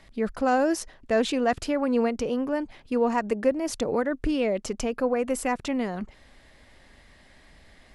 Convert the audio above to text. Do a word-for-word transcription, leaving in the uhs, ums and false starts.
Your clothes, those you left here when you went to England, you will have the goodness to order Pierre to take away this afternoon.